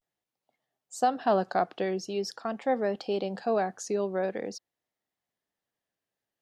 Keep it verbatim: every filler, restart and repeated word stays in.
Some helicopters use contra-rotating coaxial rotors.